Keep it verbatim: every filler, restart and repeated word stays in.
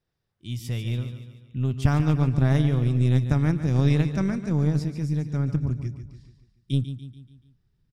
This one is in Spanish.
y seguir luchando contra ello indirectamente o directamente. Voy a decir que es directamente porque in-